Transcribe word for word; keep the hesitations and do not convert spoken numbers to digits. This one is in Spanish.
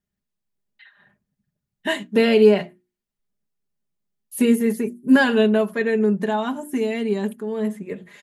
Debería, sí, sí, sí. No, no, no, pero en un trabajo sí deberías como decir.